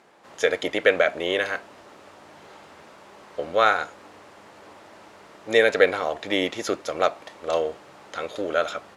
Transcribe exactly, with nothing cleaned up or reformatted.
เศรษฐกิจที่เป็นแบบนี้นะฮะผมว่านี่น่าจะเป็นทางออกที่ดีที่สุดสำหรับเราทั้งคู่แล้วล่ะครับ